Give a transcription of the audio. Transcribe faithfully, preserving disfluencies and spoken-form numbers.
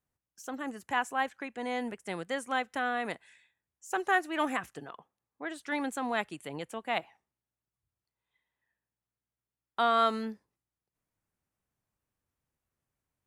sometimes it's past lives creeping in, mixed in with this lifetime. And sometimes we don't have to know. We're just dreaming some wacky thing. It's okay. Um,